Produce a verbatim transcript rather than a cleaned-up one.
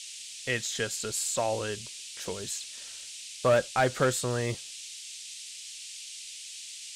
it's just a solid choice. But I personally